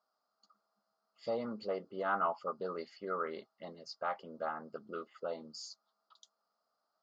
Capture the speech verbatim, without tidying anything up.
Fame played piano for Billy Fury in his backing band The Blue Flames.